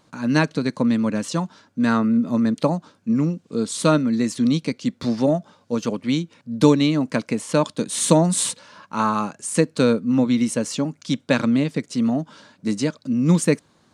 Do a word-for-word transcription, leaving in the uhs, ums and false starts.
un acte de commémoration, mais en, en même temps, nous euh, sommes les uniques qui pouvons aujourd'hui donner en quelque sorte sens à cette mobilisation qui permet effectivement de dire nous